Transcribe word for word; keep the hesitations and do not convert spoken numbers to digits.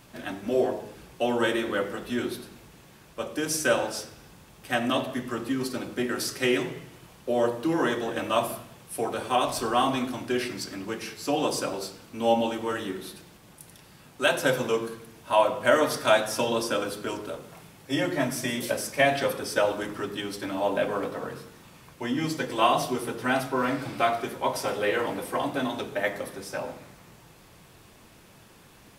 and, and more already were produced. But these cells cannot be produced on a bigger scale or durable enough for the hard surrounding conditions in which solar cells normally were used. Let's have a look how a perovskite solar cell is built up. Here you can see a sketch of the cell we produced in our laboratories. We used a glass with a transparent conductive oxide layer on the front and on the back of the cell.